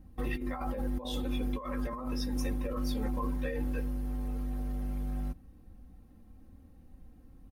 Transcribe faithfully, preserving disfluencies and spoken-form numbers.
notificate possono effettuare chiamate senza interazione con l'utente.